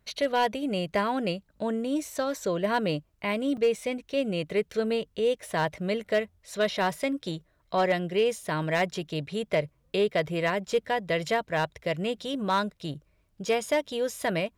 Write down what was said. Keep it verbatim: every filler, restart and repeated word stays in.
राष्ट्रवादी नेताओं ने उन्नीस सौ सोलह में एनी बेसेंट के नेतृत्व में एक साथ मिलकर स्वशासन की और अंग्रेज साम्राज्य के भीतर एक अधिराज्य का दर्जा प्राप्त करने की मांग की, जैसा कि उस समय